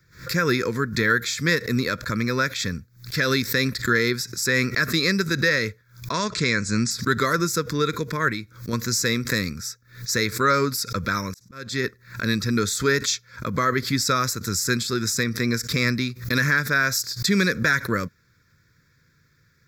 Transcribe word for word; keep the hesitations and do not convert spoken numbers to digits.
Kelly over Derek Schmidt in the upcoming election. Kelly thanked Graves, saying, "At the end of the day, all Kansans, regardless of political party, want the same things. Safe roads, a balanced budget, a Nintendo Switch, a barbecue sauce that's essentially the same thing as candy, and a half-assed two-minute back rub."